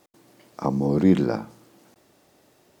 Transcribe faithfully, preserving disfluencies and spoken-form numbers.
Amaurilla